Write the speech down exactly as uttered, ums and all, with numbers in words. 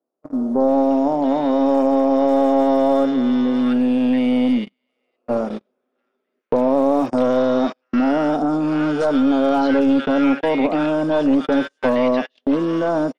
الضالين طه ما أنزلنا عليك القرآن لتشقى إلا